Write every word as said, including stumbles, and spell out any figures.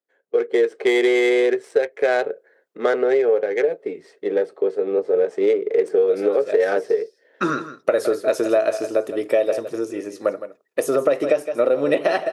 Porque es querer sacar mano de obra gratis y las cosas no son así, eso Eso no no se se hace. hace. Para eso es- haces la, haces la típica de las empresas y dices, bueno, bueno, estas son prácticas no remuneradas.